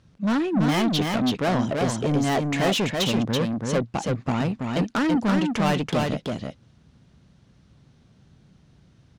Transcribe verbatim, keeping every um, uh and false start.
My magic, magic umbrella, umbrella is in is that in treasure, that treasure chamber, chamber, said Button Bright, and I'm and going I'm to try to, try to get it.